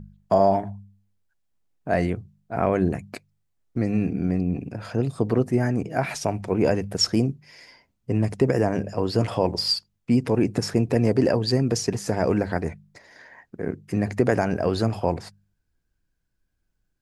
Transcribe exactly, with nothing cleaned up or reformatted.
اه. ايوه، اقول لك. من من خلال خبرتي، يعني احسن طريقة للتسخين انك تبعد عن الاوزان خالص. في طريقة تسخين تانية بالاوزان بس لسه هقول لك عليها. انك تبعد عن الاوزان خالص.